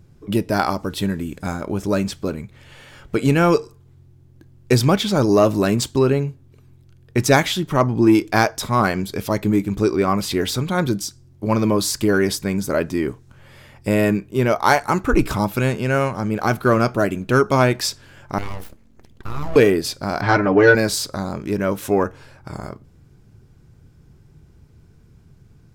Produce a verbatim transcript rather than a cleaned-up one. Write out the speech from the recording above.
get that opportunity uh, with lane splitting. But you know, as much as I love lane splitting, it's actually probably at times, if I can be completely honest here, sometimes it's one of the most scariest things that I do. And, you know, I, I'm pretty confident, you know, I mean, I've grown up riding dirt bikes. I've always uh, had an awareness, um, you know, for uh,